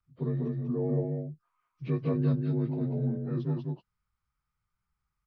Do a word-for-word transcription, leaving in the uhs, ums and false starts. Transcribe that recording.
Por ejemplo, yo también tuve como esos